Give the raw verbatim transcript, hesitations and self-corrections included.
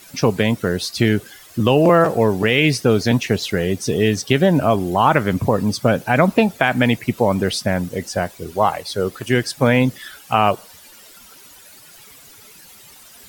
central bankers to lower or raise those interest rates is given a lot of importance, but I don't think that many people understand exactly why. So could you explain uh,